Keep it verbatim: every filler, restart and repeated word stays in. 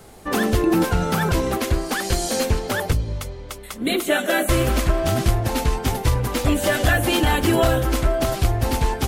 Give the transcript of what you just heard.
Mshangazi, mshangazi najua,